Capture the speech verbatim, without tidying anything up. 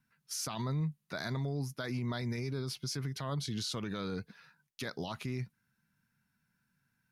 summon the animals that you may need at a specific time. So you just sort of got to get lucky.